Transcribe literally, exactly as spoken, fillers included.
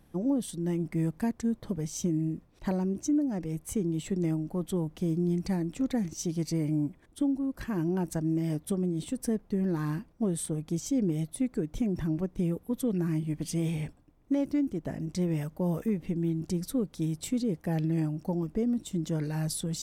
원수는 교가주 토베신 탈람진능압의 칭이슈는 고조 개인장 주장시기ring 중국 강아 잡내 조문이 슈접된라 원수기 심의 주교 팅탕부티 우주나 유비지 내든디단 제외고 유피민 딕수기 추리 관련 공업배면 춘절라 수시